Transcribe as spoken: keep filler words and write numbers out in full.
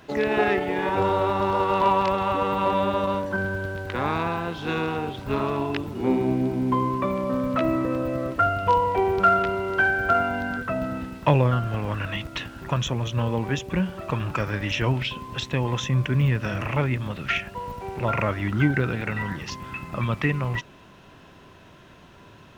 Ja każesz domu. Hola, molt bona nit. Quan són les nou del vespre, com cada dijous, esteu a la sintonia de Ràdio Maduixa, la ràdio lliure de Granollers, emetent els